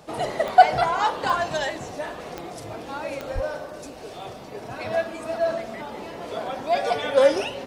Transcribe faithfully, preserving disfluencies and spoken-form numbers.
I love Tigers. How are you? Really?